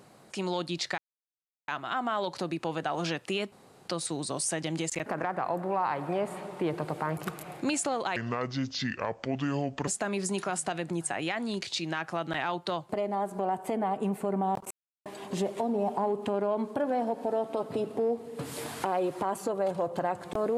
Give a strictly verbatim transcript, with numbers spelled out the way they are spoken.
tým lodičkám. A málo kto by povedal, že tieto sú zo sedemdesiatka. Draga obula aj dnes tieto topánky. Myslel aj na deti a pod jeho prstami vznikla stavebnica Janík či nákladné auto. Pre nás bola cenná informácia, že on je autorom prvého prototypu aj pásového traktoru.